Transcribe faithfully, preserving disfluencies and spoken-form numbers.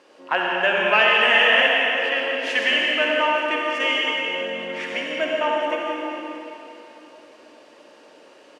Alle meine schwimmen auf dem See, schwimmen auf dem